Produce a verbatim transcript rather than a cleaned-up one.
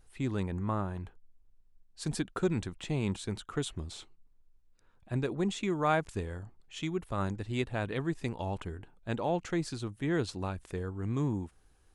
feeling in mind, since it couldn't have changed since Christmas, and that when she arrived there she would find that he had had everything altered and all traces of Vera's life there removed.